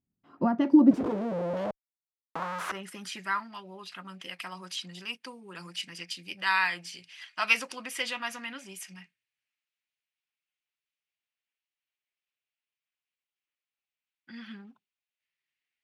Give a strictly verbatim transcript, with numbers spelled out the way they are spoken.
Ou até clube de Você incentivar um ao outro a manter aquela rotina de leitura, rotina de atividade. Talvez o clube seja mais ou menos isso, né. Uhum.